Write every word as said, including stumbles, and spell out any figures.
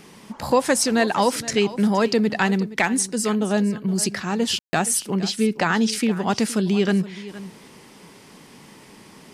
professionell auftreten heute mit einem ganz besonderen musikalischen Gast und ich will gar nicht viel Worte verlieren.